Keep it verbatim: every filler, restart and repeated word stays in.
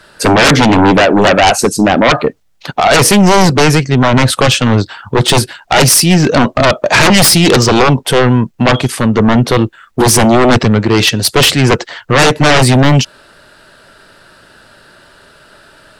it's emerging, and we have, we have assets in that market. I think this is basically my next question, is, which is, I see, uh, uh, how do you see as a long-term market fundamental with the new net immigration, especially that right now, as you mentioned,